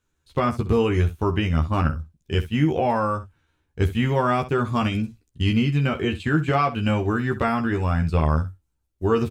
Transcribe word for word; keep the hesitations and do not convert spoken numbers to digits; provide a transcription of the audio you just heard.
responsibility for being a hunter. If you are, if you are out there hunting, you need to know, it's your job to know where your boundary lines are, where the